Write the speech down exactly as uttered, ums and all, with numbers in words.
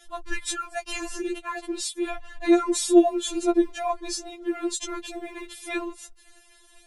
A picture of the Catholic atmosphere, a young soul shut up in darkness and ignorance to accumulate filth.